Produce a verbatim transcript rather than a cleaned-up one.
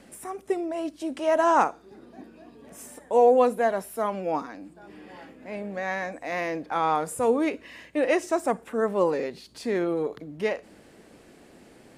Something made you get up. Or was that a someone? Amen. And uh, so we, you know, it's just a privilege to get